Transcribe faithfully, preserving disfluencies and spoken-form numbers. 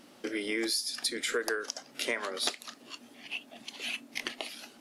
to be used to trigger cameras.